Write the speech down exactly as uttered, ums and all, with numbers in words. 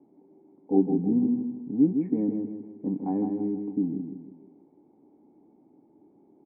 Obimin, Nutrien, and I M U T.